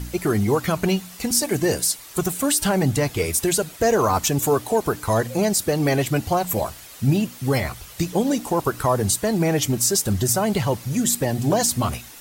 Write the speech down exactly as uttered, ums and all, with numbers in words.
Maker in your company? Consider this. For the first time in decades, there's a better option for a corporate card and spend management platform. Meet Ramp, the only corporate card and spend management system designed to help you spend less money.